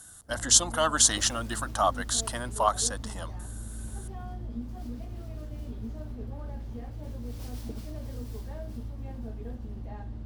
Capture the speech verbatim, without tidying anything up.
After some conversation on different topics, Ken and Fox said to him,